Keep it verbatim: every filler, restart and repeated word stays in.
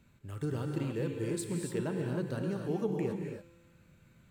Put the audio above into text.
நடு ராத்திரியில பேஸ்மெண்ட்டுக்கு எல்லாம் என்னால தனியா போக முடியாது.